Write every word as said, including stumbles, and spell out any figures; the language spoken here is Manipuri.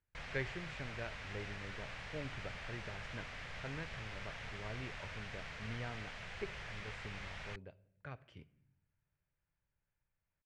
ꯀꯩꯁꯨꯝꯁꯪꯗ ꯂꯩꯔꯤꯉꯩꯗ ꯐꯣꯡꯈꯤꯕ ꯍꯔꯤꯗꯥꯁꯅ ꯊꯪꯅ ꯊꯪꯅꯕ ꯗꯤꯋꯥꯂꯤ ꯑꯍꯨꯝꯗ ꯃꯤꯌꯥꯝꯅ ꯄꯤꯛ ꯊꯟꯕ ꯁꯤꯅꯦꯃꯥ ꯍꯣꯜꯗ ꯀꯥꯞꯈꯤ꯫